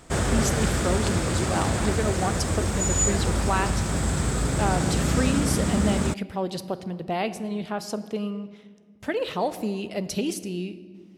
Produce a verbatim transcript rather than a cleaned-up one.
easily frozen as well. You're going to want to put them in the freezer flat um, to freeze, and then you could probably just put them into bags, and then you'd have something pretty healthy and tasty